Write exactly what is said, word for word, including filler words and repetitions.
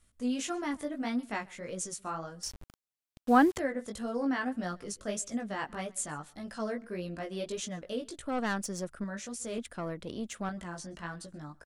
The usual method of manufacture is as follows. One-third of the total amount of milk is placed in a vat by itself and colored green by the addition of eight to twelve ounces of commercial sage color to each one thousand pounds of milk.